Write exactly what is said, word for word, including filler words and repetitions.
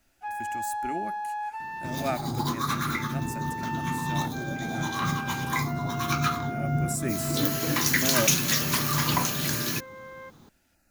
att förstå språk och även på ett mer infinat sätt kan matcha odlingar. Ja, precis.